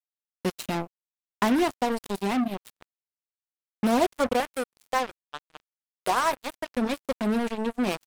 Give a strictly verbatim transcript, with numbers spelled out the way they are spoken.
Зачем? Они остались друзьями. Но этого брата и ставят. Да, несколько месяцев они уже не вместе.